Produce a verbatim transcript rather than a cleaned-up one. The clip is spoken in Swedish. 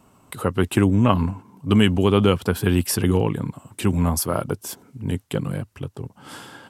skeppet Kronan. De är ju båda döpta efter riksregalien. Kronans svärdet, nyckeln och äpplet. Och